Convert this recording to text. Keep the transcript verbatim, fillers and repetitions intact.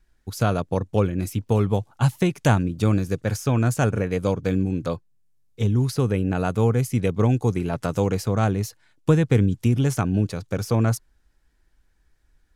causada por pólenes y polvo, afecta a millones de personas alrededor del mundo. El uso de inhaladores y de broncodilatadores orales puede permitirles a muchas personas